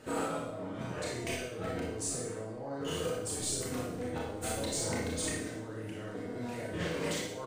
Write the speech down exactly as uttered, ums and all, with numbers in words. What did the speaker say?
Um, and in the state of Illinois, and specifically, you know, folks in the district working during the weekend.